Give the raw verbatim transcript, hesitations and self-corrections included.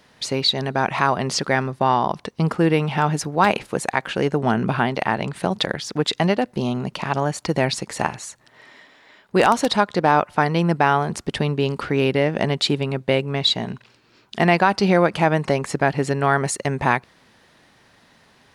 conversation about how Instagram evolved, including how his wife was actually the one behind adding filters, which ended up being the catalyst to their success. We also talked about finding the balance between being creative and achieving a big mission. And I got to hear what Kevin thinks about his enormous impact